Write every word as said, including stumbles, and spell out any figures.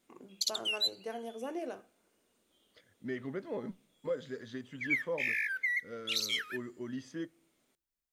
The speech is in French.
Enfin, dans les dernières années, là. Mais complètement. euh. Moi, je l'ai- j'ai étudié Ford euh, au, au lycée